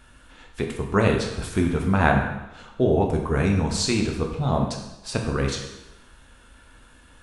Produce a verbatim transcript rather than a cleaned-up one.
fit for bread, the food of man, or the grain or seed of the plant, separated.